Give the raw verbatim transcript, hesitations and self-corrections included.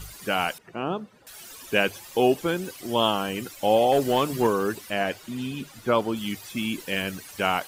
dot com. That's open line, all one word, at E W T N dot